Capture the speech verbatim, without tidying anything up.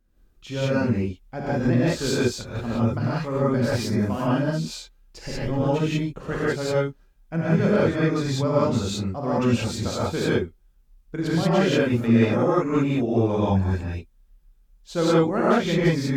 journey at the nexus of kind of macro investing in finance, technology, crypto, and you know, maybe this wellness and other interesting stuff too. But it's my journey for me, and I want to bring you all along with me. So we're actually going to